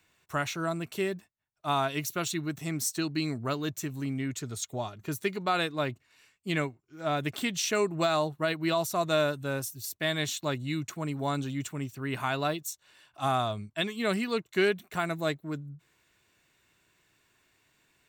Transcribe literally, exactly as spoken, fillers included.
pressure on the kid, uh, especially with him still being relatively new to the squad. Because think about it, like, you know, uh, the kid showed well, right? We all saw the the Spanish like U twenty-ones or U twenty-three highlights. Um, and, you know, he looked good kind of like with